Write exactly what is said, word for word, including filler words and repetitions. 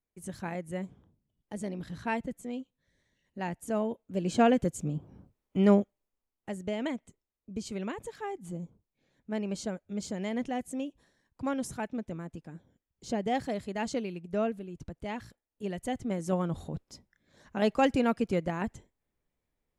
אני צריכה את זה. אז אני מכריחה את עצמי לעצור ולשאול את עצמי, נו, אז באמת, בשביל מה את צריכה את זה? ואני מש... משננת לעצמי כמו נוסחת מתמטיקה, שהדרך היחידה שלי לגדול ולהתפתח היא לצאת מאזור הנוחות. הרי כל תינוקת יודעת